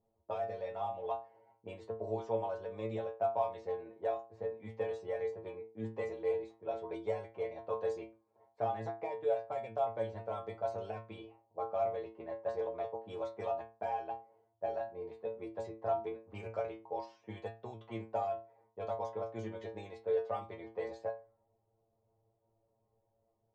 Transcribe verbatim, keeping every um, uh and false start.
edelleen aamulla Niinistö puhui suomalaiselle medialle tapaamisen ja sen yhteydessä järjestetyn yhteisen lehdistötilaisuuden jälkeen ja totesi saaneensa käytyä kaiken tarpeellisen Trumpin kanssa läpi, vaikka arvelikin, että siellä on melko kiivas tilanne päällä. Tällä Niinistö viittasi Trumpin virkarikossyytetutkintaan, jota koskevat kysymykset Niinistön ja Trumpin yhteisessä